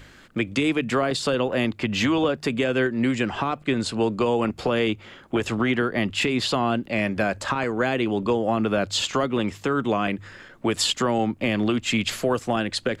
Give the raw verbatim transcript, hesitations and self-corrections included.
McDavid, Draisaitl, and Caggiula together. Nugent Hopkins will go and play with Reeder and Chiasson, and uh, Ty Rattie will go onto that struggling third line with Strome and Lucic. Fourth line expected